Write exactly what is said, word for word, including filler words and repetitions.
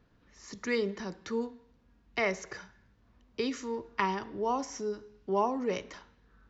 Straight to ask if I was worried.